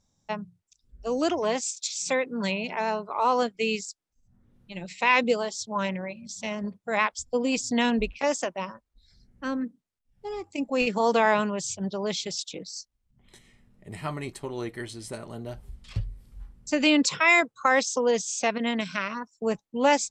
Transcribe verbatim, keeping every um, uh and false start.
Um, the littlest, certainly, of all of these, you know, fabulous wineries, and perhaps the least known because of that. Um, but I think we hold our own with some delicious juice. And how many total acres is that, Linda? So the entire parcel is seven and a half, with less